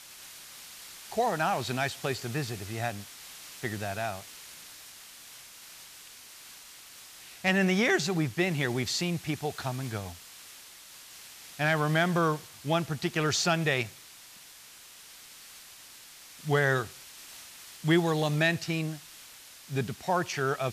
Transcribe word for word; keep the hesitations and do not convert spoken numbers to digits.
Coronado is a nice place to visit if you hadn't figured that out. And in the years that we've been here, we've seen people come and go. And I remember one particular Sunday where we were lamenting the departure of